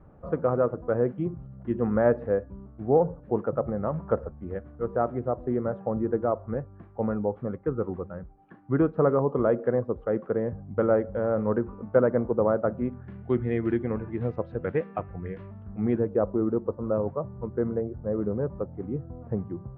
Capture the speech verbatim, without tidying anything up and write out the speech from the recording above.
से कहा जा सकता है कि ये जो मैच है वो कोलकाता अपने नाम कर सकती है। वैसे आपके हिसाब से ये मैच कौन जीतेगा, आप हमें कमेंट बॉक्स में लिख के ज़रूर बताएं। वीडियो अच्छा लगा हो तो लाइक करें, सब्सक्राइब करें, बेल आइकन नोटिफ बेल आइकन को दबाएं ताकि कोई भी नई वीडियो की नोटिफिकेशन सबसे पहले आपको मिले। उम्मीद है कि आपको ये वीडियो पसंद आया होगा। हम फिर मिलेंगे इस नए वीडियो में, तब तक के लिए थैंक यू।